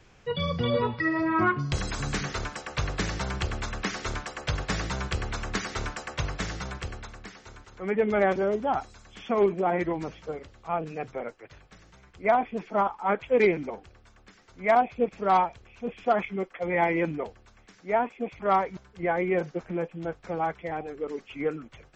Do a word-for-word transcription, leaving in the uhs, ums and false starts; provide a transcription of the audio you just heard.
በመጀመሪያ ደረጃ ሰው እዛ ሄዶ መስፈር አልነበረበትም። ያ ስፍራ አጥር የለው፣ ያ ስፍራ ፍሳሽ መቀበያ የለው፣ ያ ስፍራ የአየር ብክለት መከላከያ ነገሮች የሉትም።